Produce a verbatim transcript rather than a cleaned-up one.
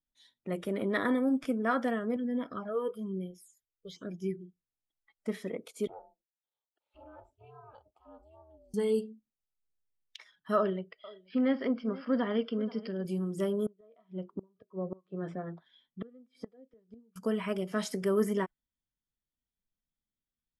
لكن إن أنا ممكن اللي أقدر أعمله إن أنا أراضي الناس مش أرضيهم، تفرق كتير. تراضيهم تراضيهم إزاي؟ هاقول لِك، في ناس أنتِ مفروض عليكِ إن أنتِ تراضيهم، زي مين؟ زي أهلِك، مامتِك وباباكِ مثلًا، دول أنتِ مش هتقدري ترضيهم في كل حاجة، ما ينفعش تتجوزي اللي